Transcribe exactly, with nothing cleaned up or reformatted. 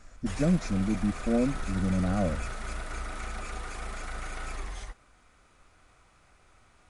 The junction would be formed within an hour.